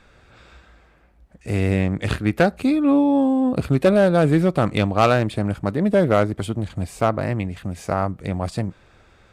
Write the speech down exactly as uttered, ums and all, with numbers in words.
החליטה כאילו, החליטה להזיז אותם, היא אמרה להם שהם נחמדים מדי, ואז היא פשוט נכנסה בהם, היא נכנסה, היא אמרה שהם